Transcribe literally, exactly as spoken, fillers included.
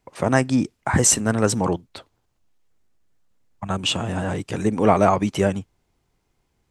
فانا اجي احس ان انا لازم ارد. انا مش هي- هيكلمني يقول عليا عبيط يعني.